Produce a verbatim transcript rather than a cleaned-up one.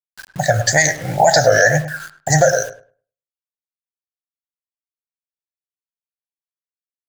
مثلا تفي واتدو يعني يعني